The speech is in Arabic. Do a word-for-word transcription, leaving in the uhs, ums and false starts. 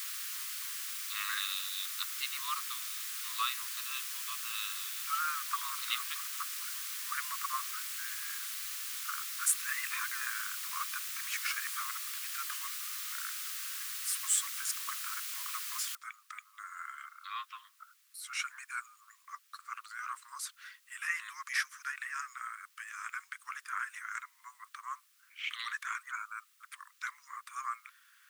ابتدي برضه اونلاين وكده الموضوع ده ده طبعا ممكن يفرق. مهمة طبعا ان الناس تلاقي الحاجة تبقى انت انت مش شايفها ولما تيجي تدخل خصوصا الفيسبوك انت عارف مغلب مصر ده ده اه طبعا السوشيال ميديا الاكثر زيارة في مصر، يلاقي اللي هو بيشوفه ده يلاقيه على اعلان بكواليتي عالية، اعلان ممول طبعا كواليتي عالية على قدامه طبعا